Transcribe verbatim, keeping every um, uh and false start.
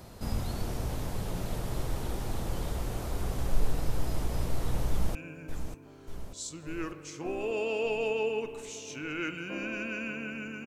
Сверчок в щели